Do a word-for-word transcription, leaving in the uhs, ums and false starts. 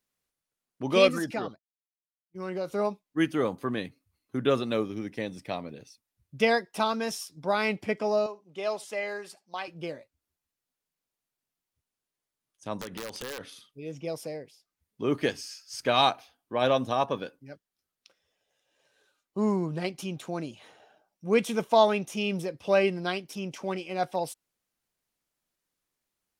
We'll go ahead and read through them. You want to go through them? Read through them for me. Who doesn't know who the Kansas Comet is? Derek Thomas, Brian Piccolo, Gale Sayers, Mike Garrett. Sounds like Gale Sayers. It is Gale Sayers. Lucas, Scott, right on top of it. Yep. Ooh, nineteen twenty. Which of the following teams that played in the nineteen twenty N F L